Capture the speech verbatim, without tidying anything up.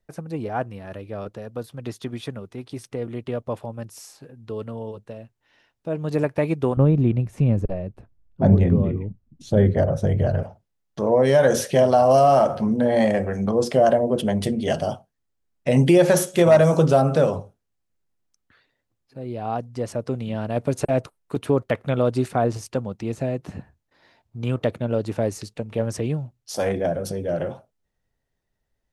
ऐसा मुझे याद नहीं आ रहा है क्या होता है, बस उसमें डिस्ट्रीब्यूशन होती है कि स्टेबिलिटी और परफॉर्मेंस दोनों होता है। पर मुझे लगता है कि दोनों ही लिनक्स ही हैं शायद, हाँ जी, हाँ उबुंटू और वो। जी, सही कह रहा सही कह रहे हो। तो यार इसके अलावा तुमने विंडोज के बारे में कुछ मेंशन किया था, एन टी एफ एस के बारे में कुछ जानते हो? सर याद जैसा तो नहीं आ रहा है, पर शायद कुछ वो टेक्नोलॉजी फाइल सिस्टम होती है शायद, न्यू टेक्नोलॉजी फाइल सिस्टम, क्या मैं सही हूँ? सही जा रहे हो, सही जा रहे हो।